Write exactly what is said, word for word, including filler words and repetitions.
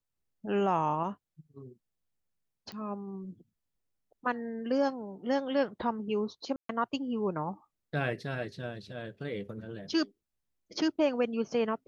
หรออืมทอมมันเรื่องเรื่องเรื่องทอมฮิลส์ใช่ไหม Notting Hill เนาะใช่ใช่ใช่ใช่พระเอกคนนั้นแหละชื่อชื่อเพลง When You Say Not